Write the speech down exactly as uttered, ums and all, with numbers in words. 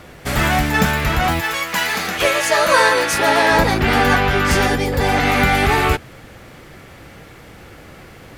World and you're lucky to be living.